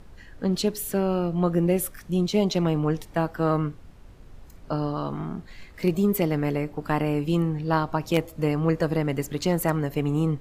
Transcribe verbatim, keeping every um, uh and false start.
încep să mă gândesc din ce în ce mai mult dacă uh, credințele mele cu care vin la pachet de multă vreme despre ce înseamnă feminin